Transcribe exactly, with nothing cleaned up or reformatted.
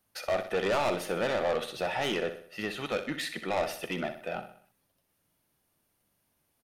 arteriaalse verevarustuse häired, siis ei suuda ükski plaaster imet teha.